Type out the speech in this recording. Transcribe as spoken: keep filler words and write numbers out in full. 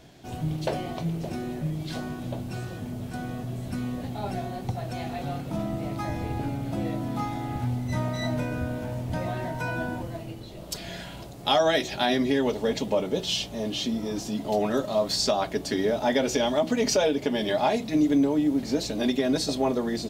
All right, I am here with Rachel Budovich, and she is the owner of Sakatuya. I got to say, I'm, I'm pretty excited to come in here. I didn't even know you existed. And again, this is one of the reasons